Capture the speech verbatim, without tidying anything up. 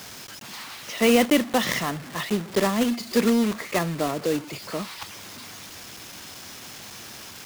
Creadur bychan a rhyw draed drwg ganddo a doedd Dico.